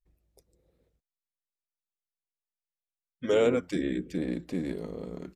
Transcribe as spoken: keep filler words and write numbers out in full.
Mais là, là, t'es, t'es, t'es, euh,